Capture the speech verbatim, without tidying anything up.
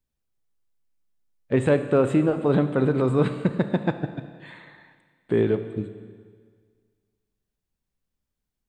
Exacto, así no podrían perder los dos. Pero pues,